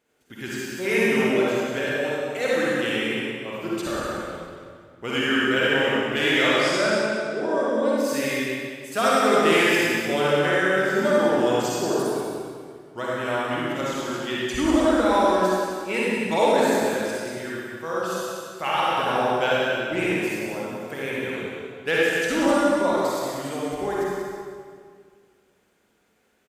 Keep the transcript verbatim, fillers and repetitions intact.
Because FanDuel lets you bet on every game of the tournament. Whether you're betting on a big upset or a one seed, it's time to go dancing on America's number one sportsbook. Right now, new customers get two hundred dollars in bonus bets if your first five dollar bet wins on FanDuel. That's two hundred bucks.